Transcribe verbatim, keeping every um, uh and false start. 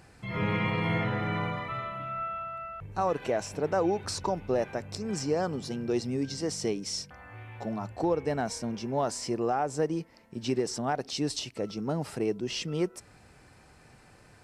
A Orquestra da U X completa quinze anos em dois mil e dezesseis. Com a coordenação de Moacir Lázari e direção artística de Manfredo Schmidt,